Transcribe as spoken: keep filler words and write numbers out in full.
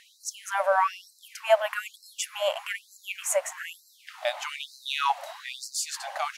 skills overall to be able to go to each meet and get a eighty-six and nine. And joining Yale as assistant coach